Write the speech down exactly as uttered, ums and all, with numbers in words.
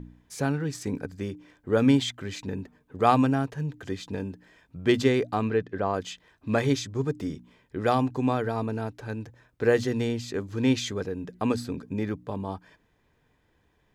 ꯁꯥꯟꯅꯔꯣꯏꯁꯤꯡ ꯑꯗꯨꯗꯤ ꯔꯃꯦꯁ ꯀ꯭ꯔꯤꯁꯅꯟ, ꯔꯃꯥꯅꯥꯊꯟ ꯀ꯭ꯔꯤꯁꯅꯟ, ꯕꯤꯖꯌ ꯑꯃ꯭ꯔꯤꯠꯔꯥꯖ, ꯃꯍꯦꯁ ꯚꯨꯄꯇꯤ, ꯔꯥꯝꯀꯨꯃꯥꯔ ꯔꯥꯃꯥꯅꯥꯊꯟ, ꯄ꯭ꯔꯖꯅꯦꯁ ꯒꯨꯟꯅꯦꯁ꯭ꯋꯔꯟ ꯑꯃꯁꯨꯡ ꯅꯤꯔꯨꯄꯃꯥ